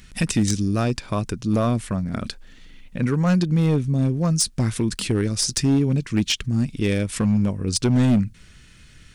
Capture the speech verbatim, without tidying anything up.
Hetty's light-hearted laugh rang out, and reminded me of my once baffled curiosity when it reached my ear from Nora's domain.